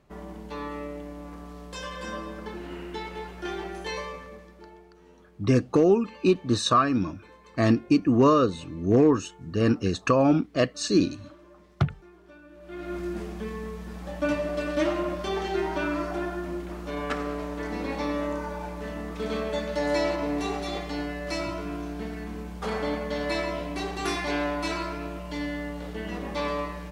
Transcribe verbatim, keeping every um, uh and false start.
They called it the Simum, and it was worse than a storm at sea.